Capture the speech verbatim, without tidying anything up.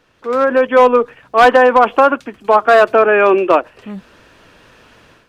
Öyle yolu ayday başladık biz Bakayata rayonunda. Hı.